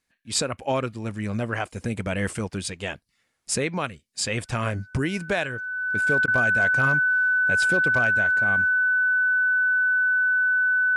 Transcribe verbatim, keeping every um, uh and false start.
You set up auto delivery, you'll never have to think about air filters again. Save money, save time, breathe better with filter by dot com. That's filter by dot com.